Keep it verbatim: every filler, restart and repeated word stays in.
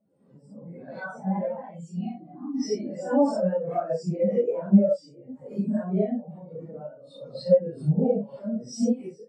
Sí, estamos hablando para el siguiente y al año siguiente. Y también un punto que para nosotros es muy importante, sí que